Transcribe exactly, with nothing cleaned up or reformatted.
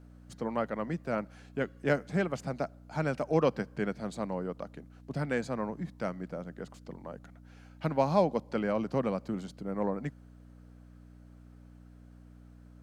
keskustelun aikana mitään, ja, ja selvästi häntä, häneltä odotettiin, että hän sanoo jotakin, mutta hän ei sanonut yhtään mitään sen keskustelun aikana. Hän vaan haukotteli ja oli todella tylsistyneen oloinen.